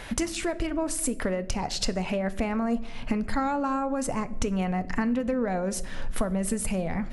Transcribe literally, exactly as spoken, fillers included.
disreputable secret attached to the Hare family, and Carlyle was acting in it under the rose for Missus Hare.